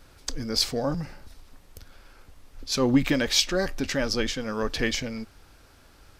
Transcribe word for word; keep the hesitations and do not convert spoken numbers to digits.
in this form. So we can extract the translation and rotation